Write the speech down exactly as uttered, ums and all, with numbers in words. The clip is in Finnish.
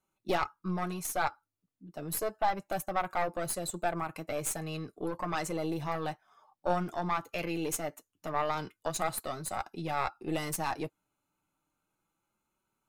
Ja monissa tämmöisissä päivittäistavarakaupoissa ja supermarketeissa niin ulkomaiselle lihalle on omat erilliset tavallaan osastonsa ja yleensä jo